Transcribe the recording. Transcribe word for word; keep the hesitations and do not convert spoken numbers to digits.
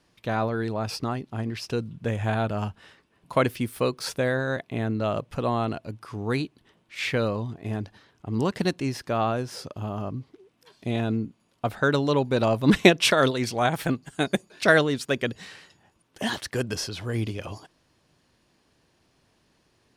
gallery last night. I understood they had uh, quite a few folks there and uh, put on a great show. And I'm looking at these guys, um, and I've heard a little bit of them. And Charlie's laughing. Charlie's thinking, that's good, this is radio.